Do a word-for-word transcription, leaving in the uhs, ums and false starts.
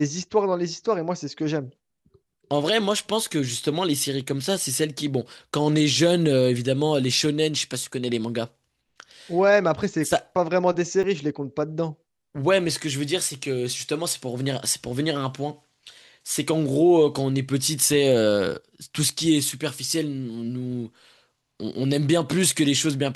des histoires dans les histoires, et moi, c'est ce que j'aime. En vrai, moi je pense que justement les séries comme ça, c'est celles qui, bon, quand on est jeune, euh, évidemment, les shonen, je sais pas si tu connais les mangas. Ouais, mais après, c'est Ça, pas vraiment des séries, je les compte pas dedans. ouais, mais ce que je veux dire, c'est que justement, c'est pour revenir, c'est pour venir à un point. C'est qu'en gros, euh, quand on est petit, c'est tout ce qui est superficiel, on nous, on, on aime bien plus que les choses bien,